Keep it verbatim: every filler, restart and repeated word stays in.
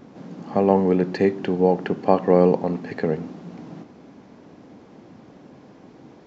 How long will it take to walk to Park Royal on Pickering?